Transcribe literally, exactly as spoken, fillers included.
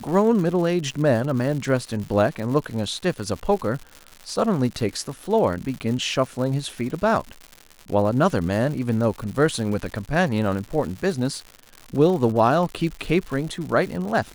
grown middle-aged men, a man dressed in black and looking as stiff as a poker, suddenly takes the floor and begins shuffling his feet about, while another man, even though conversing with a companion on important business, will the while keep capering to right and left,